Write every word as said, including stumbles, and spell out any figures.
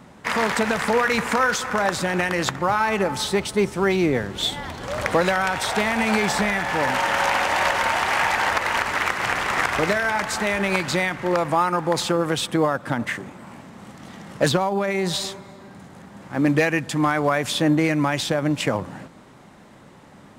To the forty-first president and his bride of sixty-three years for their outstanding example, for their outstanding example of honorable service to our country. As always, I'm indebted to my wife, Cindy, and my seven children.